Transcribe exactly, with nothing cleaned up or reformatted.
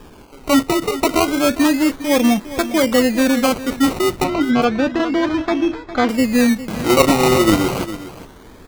Константин показывает новую форму. Такой дает рубашку с насыпами, но работать он должен ходить каждый день.